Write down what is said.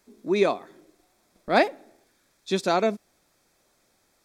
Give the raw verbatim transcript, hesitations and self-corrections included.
we are, right? Just out of